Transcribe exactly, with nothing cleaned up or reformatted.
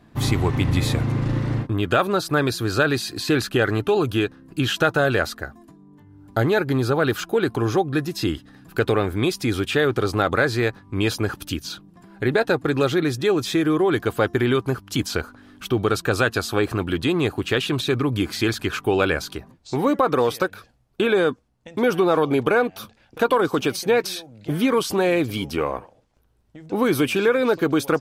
Всего пятьдесят. Недавно с нами связались сельские орнитологи из штата Аляска. Они организовали в школе кружок для детей, в котором вместе изучают разнообразие местных птиц. Ребята предложили сделать серию роликов о перелетных птицах, чтобы рассказать о своих наблюдениях учащимся других сельских школ Аляски. Вы подросток или международный бренд, который хочет снять вирусное видео. Вы изучили рынок и быстро